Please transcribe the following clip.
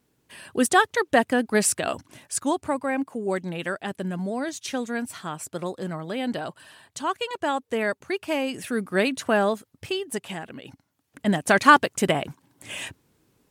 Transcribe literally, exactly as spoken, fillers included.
was Doctor Becca Grisco, school program coordinator at the Nemours Children's Hospital in Orlando, talking about their pre-K through grade twelve Peds Academy. And that's our topic today.